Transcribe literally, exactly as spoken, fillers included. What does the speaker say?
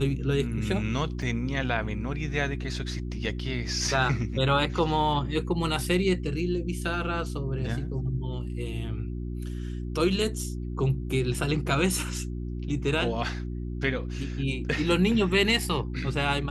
¿Lo habéis escuchado? No tenía la menor idea de que eso existía. ¿Qué es? Ya, pero es como, es como una serie terrible bizarra sobre ¿Ya? así como eh, toilets con que le salen cabezas, literal. Oh, pero... y, y, y los niños ven eso. O sea, hay